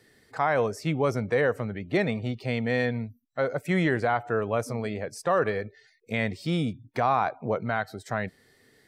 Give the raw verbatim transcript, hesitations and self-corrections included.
Kyle, is he wasn't there from the beginning. He came in a, a few years after Lessonly had started, and he got what Max was trying to